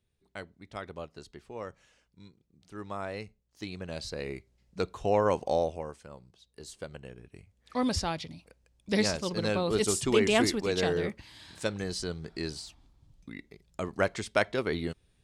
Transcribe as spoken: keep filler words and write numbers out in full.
I, we talked about this before, m- through my theme and essay, the core of all horror films is femininity. Or misogyny. There's yes, a little bit of both. It's, they dance with each other. Feminism is a retrospective, a